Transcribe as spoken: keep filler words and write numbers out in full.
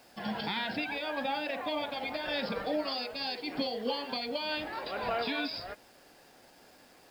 Así que vamos a ver, escoban capitanes, uno de cada equipo, one by one. Choose.